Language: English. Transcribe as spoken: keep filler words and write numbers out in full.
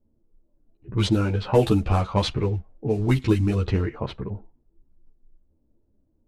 It was known as Holton Park Hospital or Wheatley Military Hospital.